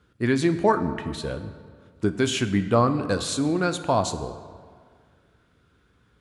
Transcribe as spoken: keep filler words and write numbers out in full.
It is important, he said, that this should be done as soon as possible.